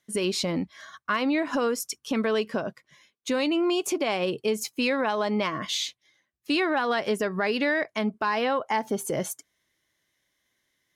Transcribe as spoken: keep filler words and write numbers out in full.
I'm your host, Kimberly Cook. Joining me today is Fiorella Nash. Fiorella is a writer and bioethicist.